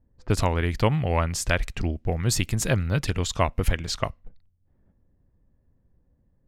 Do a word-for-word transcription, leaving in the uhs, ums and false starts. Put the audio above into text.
detaljrikdom og en sterk tro på musikkens evne til å skape fellesskap.